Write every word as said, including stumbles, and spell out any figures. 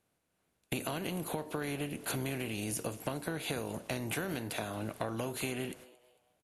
The unincorporated communities of Bunker Hill and Germantown are located